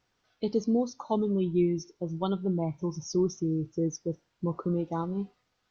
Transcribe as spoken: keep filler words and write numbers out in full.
It is most commonly used as one of the metals associated with mokumegami.